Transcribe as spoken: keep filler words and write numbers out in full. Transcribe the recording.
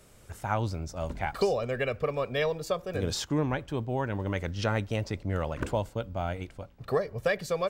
thousands of caps. Cool, and they're going to put them on, nail them to something? They're going to screw them right to a board, and we're going to make a gigantic mural, like twelve foot by eight foot. Great, well thank you so much.